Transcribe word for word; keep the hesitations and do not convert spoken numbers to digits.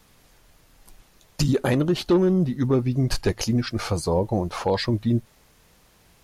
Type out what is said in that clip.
Die Einrichtungen, die überwiegend der klinischen Versorgung und Forschung dienten,